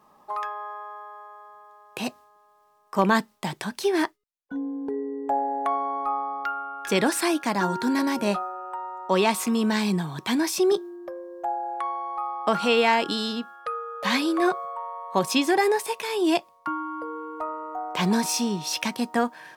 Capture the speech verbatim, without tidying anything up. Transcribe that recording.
で、困ったときはゼロさいから大人までお休み前のお楽しみ。お部屋いっぱいの星空の世界へ。楽しい仕掛けと